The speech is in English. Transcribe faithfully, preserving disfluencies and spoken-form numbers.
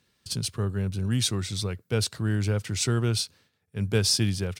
assistance programs and resources like Best Careers After Service and Best Cities After